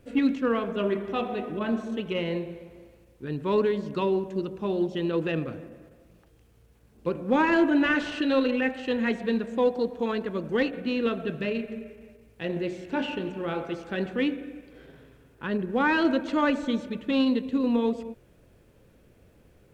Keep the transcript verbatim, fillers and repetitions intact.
future of the Republic once again when voters go to the polls in November. But while the national election has been the focal point of a great deal of debate and discussion throughout this country, and while the choices between the two most